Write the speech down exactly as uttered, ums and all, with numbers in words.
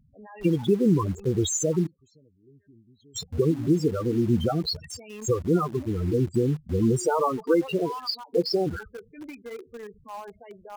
In a given month, over seventy percent of LinkedIn users don't visit other leading job sites. So if you're not looking on LinkedIn, you'll miss out on great candidates like Sandra. So it's going to be great for your smaller site job.